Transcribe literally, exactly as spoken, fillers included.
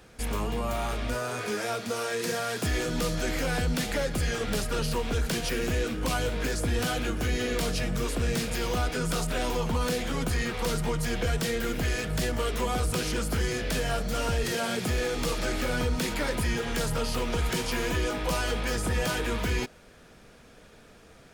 Снова одна и одна я один. Отдыхаем никотин вместо шумных вечерин. Поем песни о любви, очень грустные дела. Ты застряла в моей груди, просьбу тебя не любить не могу осуществить. Ты одна и один. Отдыхаем никотин вместо шумных вечерин. Поем песни о любви.